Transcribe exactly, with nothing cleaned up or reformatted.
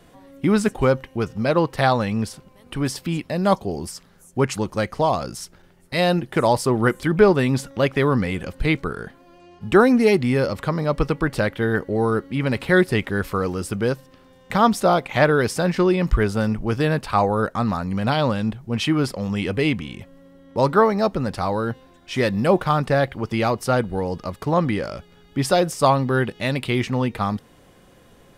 He was equipped with metal talons to his feet and knuckles, which looked like claws, and could also rip through buildings like they were made of paper. During the idea of coming up with a protector or even a caretaker for Elizabeth, Comstock had her essentially imprisoned within a tower on Monument Island when she was only a baby. While growing up in the tower, she had no contact with the outside world of Columbia, besides Songbird and occasionally Comstock.